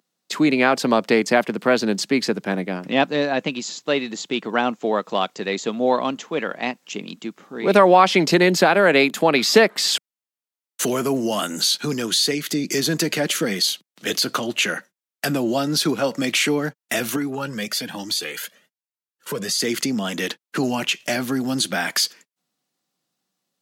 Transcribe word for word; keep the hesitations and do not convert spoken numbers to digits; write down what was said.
tweeting out some updates after the president speaks at the Pentagon. Yeah, I think he's slated to speak around four o'clock today, so more on Twitter at Jimmy Dupree. With our Washington Insider at eight twenty-six. For the ones who know safety isn't a catchphrase, it's a culture. And the ones who help make sure everyone makes it home safe. For the safety-minded who watch everyone's backs